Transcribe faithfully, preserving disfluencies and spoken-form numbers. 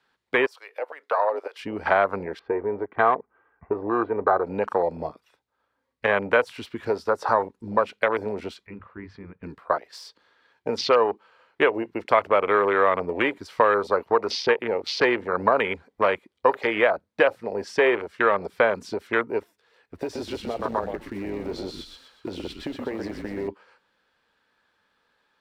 basically every dollar that you have in your savings account is losing about a nickel a month. And that's just because that's how much everything was just increasing in price. And so, yeah, we, we've talked about it earlier on in the week as far as like what to say, you know, save your money. Like, okay, yeah, definitely save if you're on the fence. If you're if if this is just not a market for you, this is this is just too crazy for you.